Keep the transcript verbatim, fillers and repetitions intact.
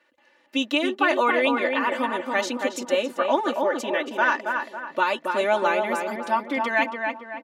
Begin by ordering your at-home impression kit today for only fourteen ninety-five. Bite clear aligners are doctor direct